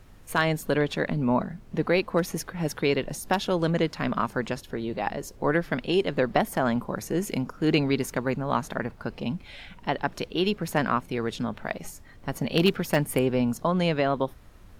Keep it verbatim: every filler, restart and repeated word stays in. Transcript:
science, literature, and more. The Great Courses has created a special limited time offer just for you guys. Order from eight of their best-selling courses, including Rediscovering the Lost Art of Cooking, at up to eighty percent off the original price. That's an eighty percent savings, only available